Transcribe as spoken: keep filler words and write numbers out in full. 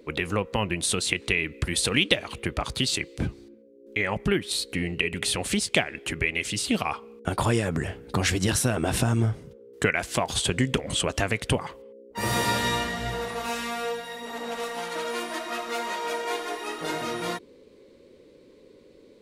Au développement d'une société plus solidaire, tu participes. Et en plus, d'une déduction fiscale, tu bénéficieras. Incroyable, quand je vais dire ça à ma femme... Que la force du don soit avec toi.